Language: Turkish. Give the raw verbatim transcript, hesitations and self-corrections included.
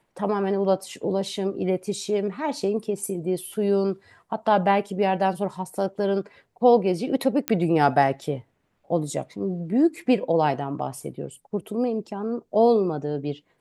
Tamamen ulatış ulaşım, iletişim, her şeyin kesildiği, suyun, hatta belki bir yerden sonra hastalıkların kol gezeceği ütopik bir dünya belki olacak. Şimdi büyük bir olaydan bahsediyoruz. Kurtulma imkânının olmadığı bir